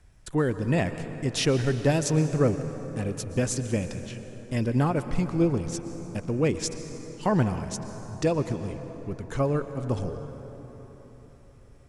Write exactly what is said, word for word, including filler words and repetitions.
Square the neck, it showed her dazzling throat at its best advantage, and a knot of pink lilies at the waist harmonized delicately with the color of the whole.